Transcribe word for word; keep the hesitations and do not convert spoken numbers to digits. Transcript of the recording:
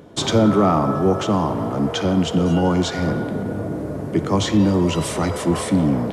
Turned round, walks on, and turns no more his head, because he knows a frightful fiend